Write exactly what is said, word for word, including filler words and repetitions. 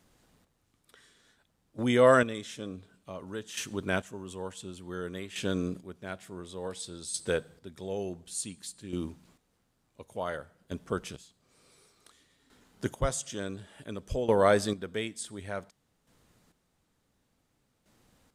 We are a nation uh, rich with natural resources. We're a nation with natural resources that the globe seeks to acquire and purchase. The question and the polarizing debates we have